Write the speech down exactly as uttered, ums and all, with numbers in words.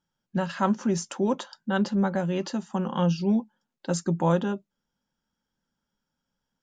Nach Humphreys Tod nannte Margarete von Anjou das Gebäude